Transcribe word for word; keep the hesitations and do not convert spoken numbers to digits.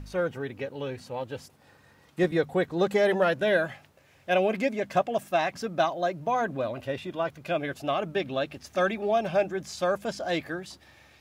surgery to get loose. So I'll just give you a quick look at him right there. And I want to give you a couple of facts about Lake Bardwell in case you'd like to come here. It's not a big lake. It's thirty-one hundred surface acres.